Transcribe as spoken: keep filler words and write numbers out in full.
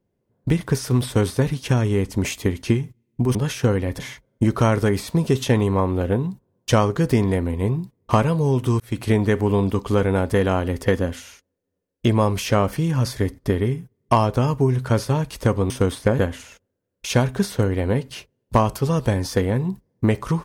Bir kısım sözler hikaye etmiştir ki bu da şöyledir. Yukarıda ismi geçen imamların çalgı dinlemenin haram olduğu fikrinde bulunduklarına delalet eder. İmam Şafii Hazretleri Adabul Kaza kitabını sözler. Şarkı söylemek batıla benzeyen mekruh